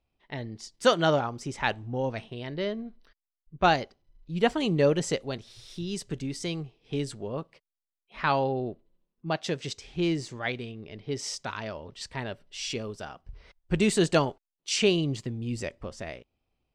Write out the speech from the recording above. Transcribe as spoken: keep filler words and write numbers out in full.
And still in other albums, he's had more of a hand in. But you definitely notice it when he's producing his work, how much of just his writing and his style just kind of shows up. Producers don't change the music per se.